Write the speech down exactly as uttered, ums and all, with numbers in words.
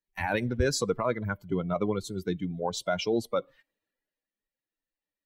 adding to this, so they're probably going to have to do another one as soon as they do more specials. But